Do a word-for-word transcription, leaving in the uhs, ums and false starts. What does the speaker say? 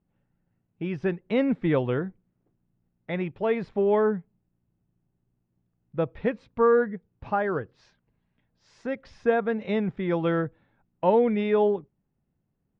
He's an infielder, and he plays for the Pittsburgh Pirates. six seven infielder O'Neal